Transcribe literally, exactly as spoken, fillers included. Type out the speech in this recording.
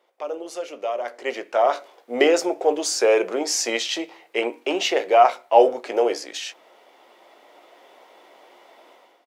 para nos ajudar a acreditar mesmo quando o cérebro insiste em enxergar algo que não existe.